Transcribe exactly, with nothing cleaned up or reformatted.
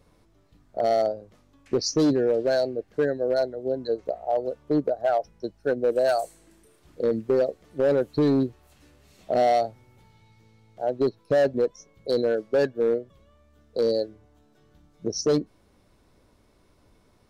uh, the cedar around the trim around the windows. I went through the house to trim it out and built one or two, uh, I guess, cabinets in her bedroom, and the sink